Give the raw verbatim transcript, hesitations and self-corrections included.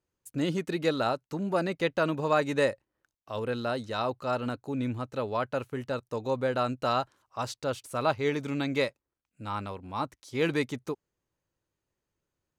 ಸ್ನೇಹಿತ್ರಿಗೆಲ್ಲ ತುಂಬಾನೇ ಕೆಟ್ಟ್ ಅನುಭವ ಆಗಿದೆ. ಅವ್ರೆಲ್ಲ ಯಾವ್ ಕಾರಣಕ್ಕೂ ನಿಮ್ಹತ್ರ ವಾಟರ್ ಫಿಲ್ಟರ್ ತಗೋಬೇಡ ಅಂತ ಅಷ್ಟಷ್ಟ್ ಸಲ ಹೇಳಿದ್ರು ನಂಗೆ. ನಾನವ್ರ್ ಮಾತ್ ಕೇಳ್ಬೇಕಿತ್ತು.